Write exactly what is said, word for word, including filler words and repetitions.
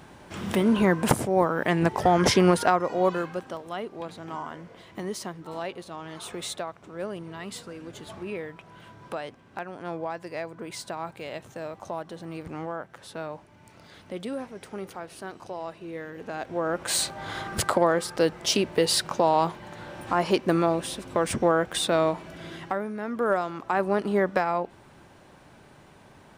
been here before and the claw machine was out of order, but the light wasn't on, and this time the light is on and it's restocked really nicely, which is weird, but I don't know why the guy would restock it if the claw doesn't even work. So they do have a twenty-five cent claw here that works. Of course, the cheapest claw I hate the most, of course, works. So I remember um I went here about